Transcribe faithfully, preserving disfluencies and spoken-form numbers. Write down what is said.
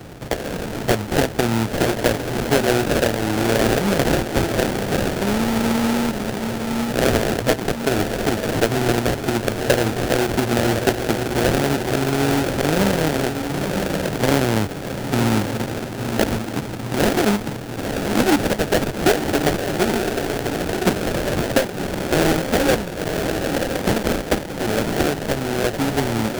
Even